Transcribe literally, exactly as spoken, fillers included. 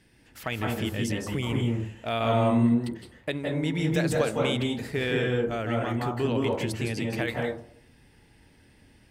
find her feet as a queen. Um, and, and maybe that's what made her uh, remarkable or interesting as a character.